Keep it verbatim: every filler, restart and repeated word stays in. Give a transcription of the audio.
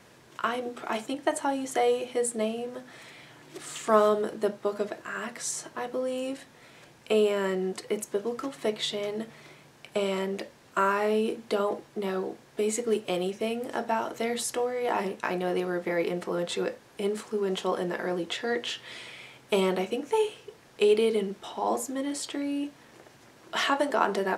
I'm, I think that's how you say his name, from the book of Acts, I believe, and it's biblical fiction, and I don't know basically anything about their story. I, I know they were very influential influential in the early church, and I think they aided in Paul's ministry. I haven't gotten to that